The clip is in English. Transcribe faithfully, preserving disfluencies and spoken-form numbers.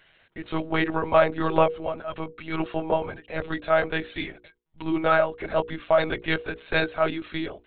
It's a way to remind your loved one of a beautiful moment every time they see it. Blue Nile can help you find the gift that says how you feel.